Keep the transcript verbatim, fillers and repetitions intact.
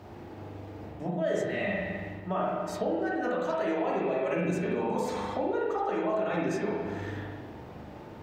僕はですね、まあそんなになんか肩弱い弱い言われるんですけど、僕そんなに肩弱くないんですよ。